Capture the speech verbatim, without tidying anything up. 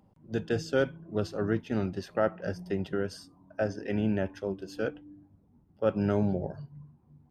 The desert was originally described as dangerous as any natural desert, but no more.